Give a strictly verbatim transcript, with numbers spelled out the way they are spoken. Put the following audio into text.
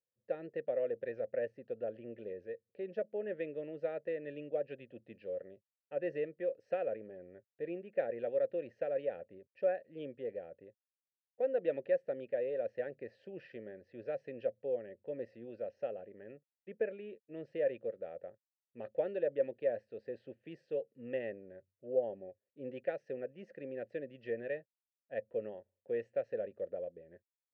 Tante parole prese a prestito dall'inglese che in Giappone vengono usate nel linguaggio di tutti i giorni. Ad esempio, salaryman, per indicare i lavoratori salariati, cioè gli impiegati. Quando abbiamo chiesto a Michaela se anche sushiman si usasse in Giappone come si usa salaryman, lì per lì non si è ricordata. Ma quando le abbiamo chiesto se il suffisso man, uomo, indicasse una discriminazione di genere, ecco no, questa se la ricordava bene.